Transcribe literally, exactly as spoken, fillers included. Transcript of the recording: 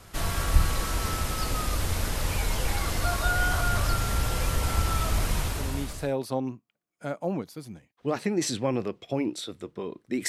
He sails on uh, onwards, doesn't he? Well, I think this is one of the points of the book. The